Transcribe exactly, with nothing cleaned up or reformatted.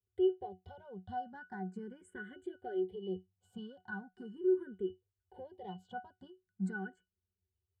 ଟି ପଥର ଉଠାଇବା କାର୍ଯ୍ୟରେ ସାହାଯ୍ୟ କରିଥିଲେ। ସିଏ ଆଉ କେହି ନୁହନ୍ତି, ଖୋଦ୍ ରାଷ୍ଟ୍ରପତି ଜର୍ଜ